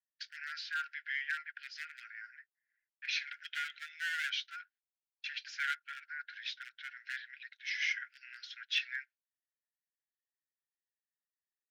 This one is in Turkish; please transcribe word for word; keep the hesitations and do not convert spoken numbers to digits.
Eksponansiyel bir büyüyen bir pazar var yani. E şimdi bu da yok olmaya başladı. Çeşitli sebeplerden ötürü işte atıyorum verimlilik düşüşü, ondan sonra Çin'in